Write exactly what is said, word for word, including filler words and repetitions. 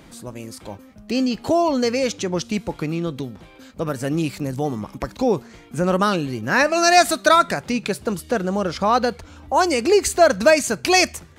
slovensko. Ti nikoli ne veš, če boš ti pokojnino dobil. Dobar, za njih ne dvomim, ampak tako, za normalni ljudi. Najbolj nares otroka, ti, ki si tam star, ne moreš hoditi, on je glik star dvajset let